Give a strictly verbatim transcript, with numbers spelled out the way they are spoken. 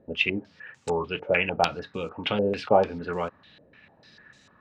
the tube or the train about this book. I'm trying to describe him as a writer.